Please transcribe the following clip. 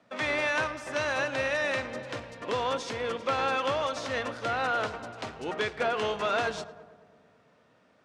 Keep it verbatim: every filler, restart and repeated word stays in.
ראש עיר בראש שלך ובקרוב אש